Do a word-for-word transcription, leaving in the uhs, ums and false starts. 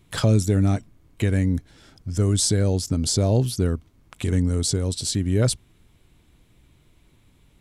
because they're not getting those sales themselves, they're getting those sales to C V S.